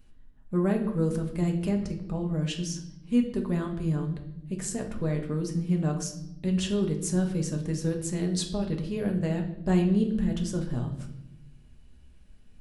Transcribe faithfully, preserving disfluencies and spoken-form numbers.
A rank growth of gigantic bulrushes hid the ground beyond, except where it rose in hillocks and showed its surface of desert sand spotted here and there by mean patches of heath.